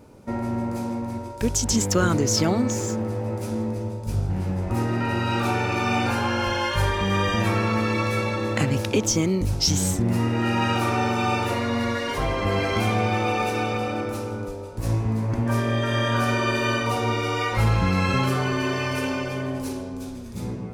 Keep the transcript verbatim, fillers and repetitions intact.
Petite histoire de science. Avec Étienne Gis.